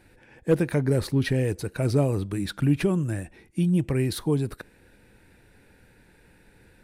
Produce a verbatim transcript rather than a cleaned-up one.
Это когда случается, казалось бы, исключенное и не происходит